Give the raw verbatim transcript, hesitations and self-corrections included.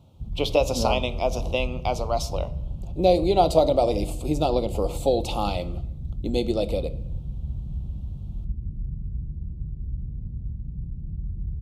just as a no. signing, as a thing, as a wrestler. No, you're not talking about like a, he's not looking for a full time. You maybe like a.